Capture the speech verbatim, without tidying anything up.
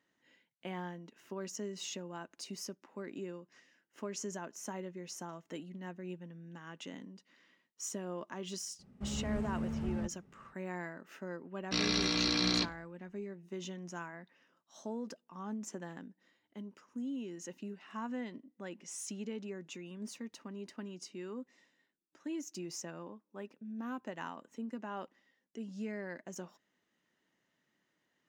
and forces show up to support you, forces outside of yourself that you never even imagined. So I just share that with you as a prayer for whatever your dreams are, whatever your visions are. Hold on to them. And please, if you haven't like seeded your dreams for twenty twenty-two, please do so. Like map it out. Think about the year as a whole.